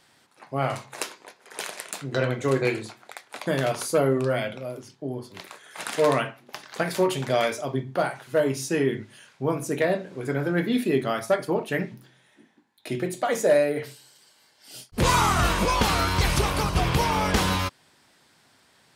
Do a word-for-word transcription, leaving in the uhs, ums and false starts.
Wow. I'm going to enjoy these. They are so red. That's awesome. Alright. Thanks for watching, guys. I'll be back very soon once again with another review for you guys. Thanks for watching. Keep it spicy.